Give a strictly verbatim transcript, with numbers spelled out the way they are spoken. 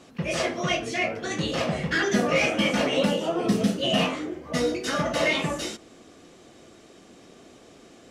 It's your boy Jerk Boogie. I'm the business lady. Yeah, I'm the best.